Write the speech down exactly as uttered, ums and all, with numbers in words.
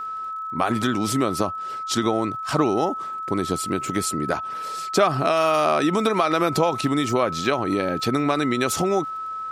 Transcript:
많이들 웃으면서 즐거운 하루 보내셨으면 좋겠습니다. 자, 아, 이분들 만나면 더 기분이 좋아지죠. 예, 재능 많은 미녀 성우